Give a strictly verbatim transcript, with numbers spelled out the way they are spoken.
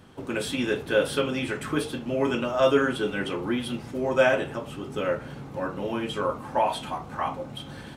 We're going to see that uh, some of these are twisted more than others, and there's a reason for that. It helps with our, our noise or our crosstalk problems.